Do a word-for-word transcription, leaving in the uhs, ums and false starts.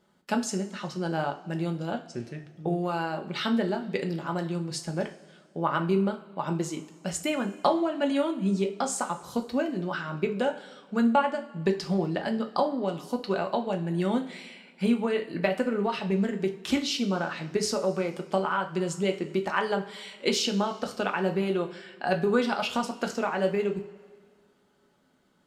كم سنة نحن وصلنا لمليون دولار سنتين والحمد لله بأنه العمل اليوم مستمر وعم بينمى وعم بزيد. بس دايما أول مليون هي أصعب خطوة لأنه واحد عم بيبدأ ومن بعدها بتهون، لأنه أول خطوة أو أول مليون هي بيعتبر الواحد بيمر بكل شيء مراحل، بصعوبات، الطلعات، بنزلات، بيتعلم اشياء ما بتخطر على باله، بيواجه اشخاص ما بتخطر على باله.